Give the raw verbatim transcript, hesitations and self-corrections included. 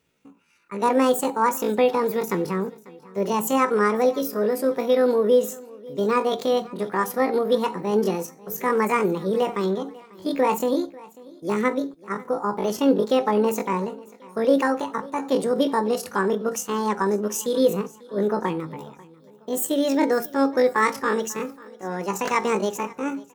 अगर मैं इसे और सिंपल टर्म्स में समझाऊं तो जैसे आप मार्वल की सोलो सुपर हीरो मूवीज बिना देखे जो क्रॉसओवर मूवी है अवेंजर्स उसका मजा नहीं ले पाएंगे, ठीक वैसे ही यहाँ भी आपको ऑपरेशन डीके पढ़ने से पहले होली काउ के अब तक के जो भी पब्लिश्ड कॉमिक बुक्स हैं या कॉमिक बुक सीरीज हैं उनको पढ़ना पड़ेगा। इस सीरीज में दोस्तों कुल पांच कॉमिक्स हैं, तो जैसा कि आप यहाँ देख सकते हैं